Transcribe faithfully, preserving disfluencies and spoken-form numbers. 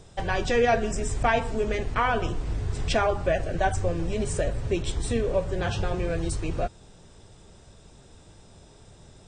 Nigeria loses five women hourly to childbirth, and that's from UNICEF, page two of the National Mirror newspaper.